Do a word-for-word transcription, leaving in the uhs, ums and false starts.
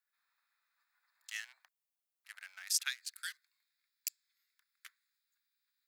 Again, give it a nice tight grip.